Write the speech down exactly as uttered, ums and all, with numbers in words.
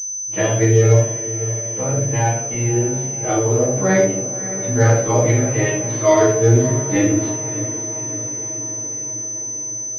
Championship, but that is that was a break. Congrats to all you and Scars, those who didn't.